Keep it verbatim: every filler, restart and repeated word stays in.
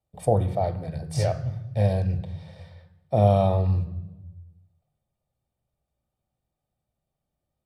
forty-five minutes. Yeah. And um,